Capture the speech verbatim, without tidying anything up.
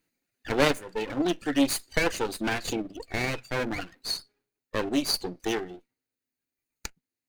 However, they only produce partials matching the odd harmonics, at least in theory.